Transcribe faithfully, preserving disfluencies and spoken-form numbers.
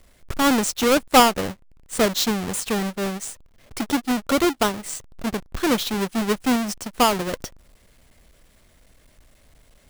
promised your father," said she in a stern voice, "to give you good advice, and to punish you if you refused to follow it."